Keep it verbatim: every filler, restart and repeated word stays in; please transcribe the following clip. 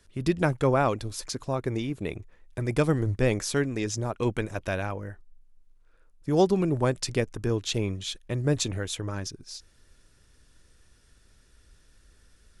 He did not go out until six o'clock in the evening, and the government bank certainly is not open at that hour. The old woman went to get the bill changed and mentioned her surmises.